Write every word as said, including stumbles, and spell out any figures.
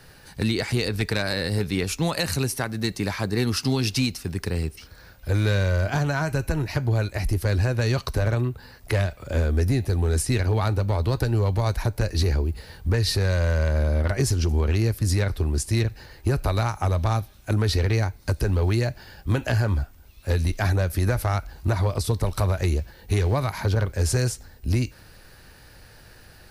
لإحياء الذكرى هذه. شنو آخر الاستعدادات إلى حد الآن وشنو جديد في الذكرى هذه؟ احنا عادة نحب الاحتفال هذا يقترن كمدينة المنستير، هو عندها بعد وطني وبعد حتى جهوي، باش رئيس الجمهورية في زيارته المستير يطلع على بعض المشاريع التنموية من أهمها اللي احنا في دفع نحو السلطة القضائية، هي وضع حجر الأساس ل